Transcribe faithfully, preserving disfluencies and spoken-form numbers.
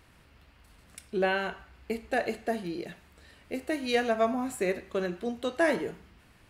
la, esta, estas guías. Estas guías las vamos a hacer con el punto tallo.